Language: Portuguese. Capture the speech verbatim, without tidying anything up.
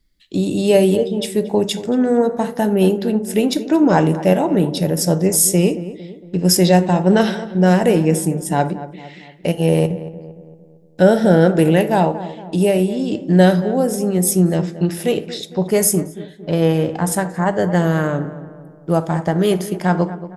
E, e aí a gente ficou, tipo, num apartamento em frente para o mar, literalmente. Era só descer e você já estava na, na areia, assim, sabe? É, aham, bem legal. E aí, na ruazinha, assim, na, em frente, porque assim, é, a sacada da, do apartamento ficava